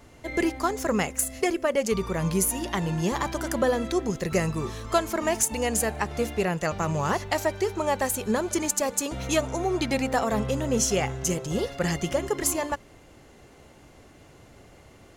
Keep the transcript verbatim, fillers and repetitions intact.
Beri Convermax daripada jadi kurang gizi, anemia, atau kekebalan tubuh terganggu. Convermax dengan zat aktif pirantel pamuat efektif mengatasi enam jenis cacing yang umum diderita orang Indonesia. Jadi, perhatikan kebersihan makanan.